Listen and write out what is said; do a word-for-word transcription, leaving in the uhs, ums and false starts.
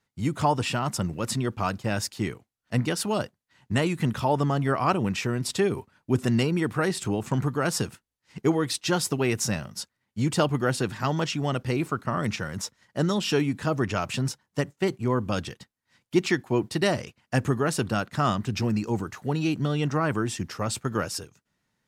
You call the shots on what's in your podcast queue. And guess what? Now you can call them on your auto insurance too with the Name Your Price tool from Progressive. It works just the way it sounds. You tell Progressive how much you want to pay for car insurance, and they'll show you coverage options that fit your budget. Get your quote today at Progressive dot com to join the over twenty-eight million drivers who trust Progressive.